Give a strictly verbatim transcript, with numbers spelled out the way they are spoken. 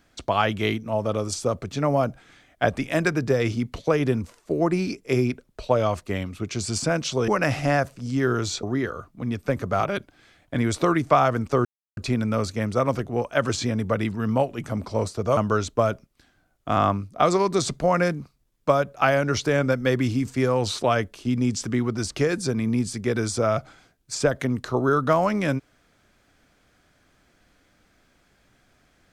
Spygate and all that other stuff. But you know what? At the end of the day, he played in forty-eight playoff games, which is essentially two and a half years career when you think about it. And he was thirty-five and thirteen in those games. I don't think we'll ever see anybody remotely come close to those numbers. But um, I was a little disappointed, but I understand that maybe he feels like he needs to be with his kids and he needs to get his uh, second career going. And